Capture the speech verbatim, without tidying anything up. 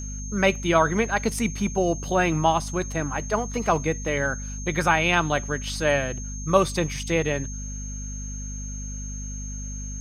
make the argument. I could see people playing Moss with him. I don't think I'll get there because I am, like Rich said, most interested in